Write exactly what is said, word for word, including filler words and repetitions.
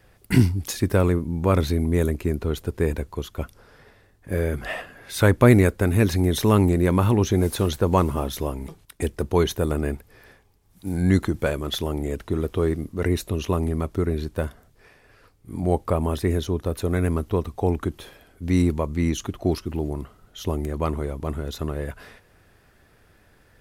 Sitä oli varsin mielenkiintoista tehdä, koska äh, sai painia tämän Helsingin slangin ja mä halusin, että se on sitä vanhaa slangia, että pois tällainen nykypäivän slangi. Että kyllä toi Riston slangi, mä pyrin sitä muokkaamaan siihen suuntaan, että se on enemmän tuolta kolmekymmentä viisikymmentä kuusikymmentäluvun slangia, vanhoja, vanhoja sanoja. Ja